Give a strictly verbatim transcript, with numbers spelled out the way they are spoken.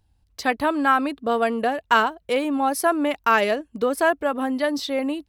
छठम नामित बवण्डर आ एहि मौसममे आयल दोसर प्रभञ्जन श्रेणी